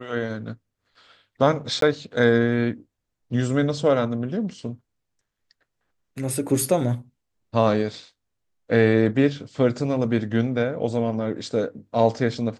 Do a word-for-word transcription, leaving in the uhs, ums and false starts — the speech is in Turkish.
yani. Ben şey e, yüzmeyi nasıl öğrendim biliyor musun? Nasıl, kursta mı? Hayır. E, bir fırtınalı bir günde o zamanlar işte altı yaşında